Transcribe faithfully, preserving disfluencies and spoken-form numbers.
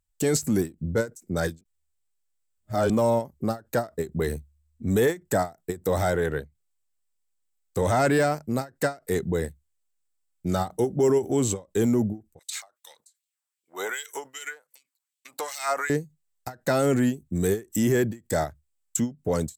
Kingsley Bet Naija ha nọ n'aka ekpe mee ka ị tụgharịrị. Tụgharịa n'aka ekpe na okporo ụzọ Enugu Port Harcourt were obere ntụgharị aka nri mee ihe dịka two point